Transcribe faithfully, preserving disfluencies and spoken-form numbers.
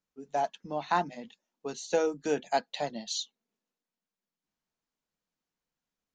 that Mohammed was so good at tennis.